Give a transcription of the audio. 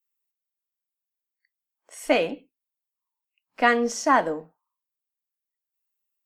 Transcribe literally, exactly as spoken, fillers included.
C. Cansado.